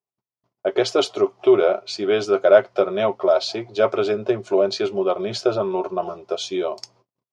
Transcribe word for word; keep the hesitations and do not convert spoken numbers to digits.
Aquesta estructura, si bé és de caràcter neoclàssic, ja presenta influències modernistes en l'ornamentació.